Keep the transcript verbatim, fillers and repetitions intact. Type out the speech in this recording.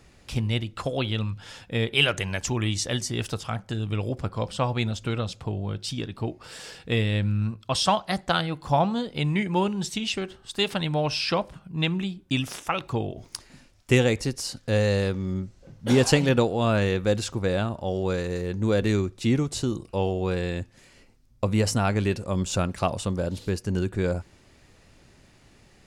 Kinetic Core-hjelm, øh, eller den naturligvis altid eftertragtede Velropa Cup, så hop ind og støt os på øh, tier punktum d k. Øhm, og så er der jo kommet en ny månedens t-shirt, Stefan, i vores shop, nemlig Il Falco. Det er rigtigt. Øhm, vi har tænkt lidt over, øh, hvad det skulle være, og øh, nu er det jo Giro-tid, og, øh, og vi har snakket lidt om Søren Kragh som verdens bedste nedkører.